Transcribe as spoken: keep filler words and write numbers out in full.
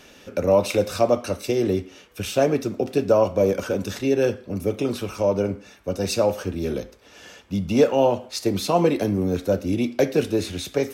Raadslid Gabakakele versuim het om op te daag by 'n geïntegreerde ontwikkelingsvergadering wat hy self gereël het. Die D A stem saam met die inwoners dat hierdie uiters disrespek